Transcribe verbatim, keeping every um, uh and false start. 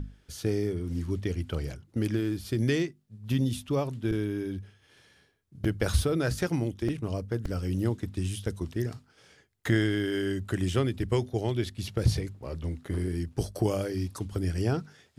c'est au niveau territorial. Mais le, c'est né d'une histoire de, de personnes assez remontées. Je me rappelle de la Réunion qui était juste à côté, là, que, que les gens n'étaient pas au courant de ce qui se passait, quoi. Donc, euh, et pourquoi, et ils ne comprenaient rien.